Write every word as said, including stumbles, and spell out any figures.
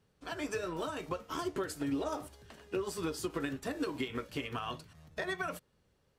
Many didn't like, but I personally loved. There's also the Super Nintendo game that came out, and even a